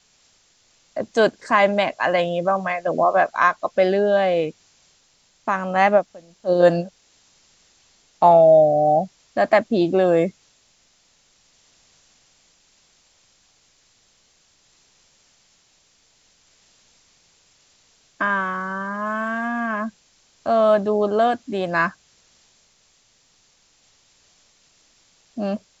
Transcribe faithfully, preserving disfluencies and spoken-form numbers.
จุดไคลแม็กซ์อะไรอย่างงี้บ้างไหมหรือว่าแบบอ่ะก็ไปเรื่อยฟังได้แบบเพลินๆอ๋อแล้วแต่พีคเลยอ่าเออดูเลิศดีนะอืม